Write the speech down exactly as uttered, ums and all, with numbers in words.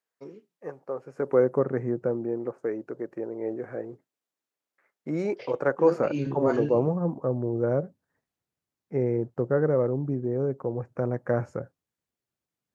Y entonces se puede corregir también los feitos que tienen ellos ahí. Y otra No, cosa, como nos igual, vamos a, a mudar, eh, toca grabar un video de cómo está la casa.